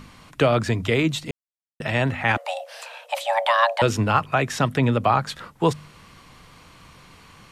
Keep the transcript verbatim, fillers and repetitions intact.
Dogs engaged in and happy. If your dog does not like something in the box, we'll